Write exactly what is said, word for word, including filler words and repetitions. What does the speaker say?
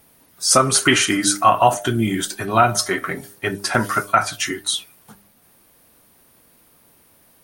Some species are often used in landscaping in temperate latitudes.